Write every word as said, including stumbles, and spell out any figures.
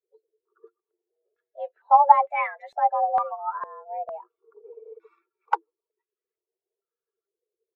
You pull that down just like on a normal uh, radio.